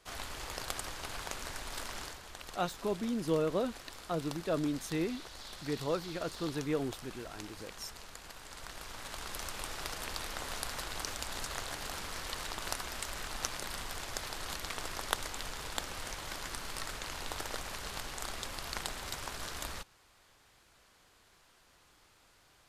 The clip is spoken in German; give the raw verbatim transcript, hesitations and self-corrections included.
Ascorbinsäure, also Vitamin C, wird häufig als Konservierungsmittel eingesetzt.